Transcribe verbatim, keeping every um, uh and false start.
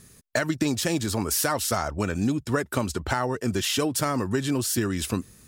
Everything changes on the South Side when a new threat comes to power in the Showtime original series from